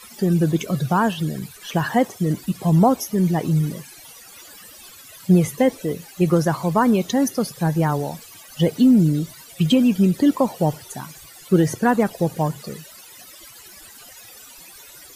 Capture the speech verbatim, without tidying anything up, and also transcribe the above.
tym, by być odważnym, szlachetnym i pomocnym dla innych. Niestety jego zachowanie często sprawiało, że inni widzieli w nim tylko chłopca, który sprawia kłopoty.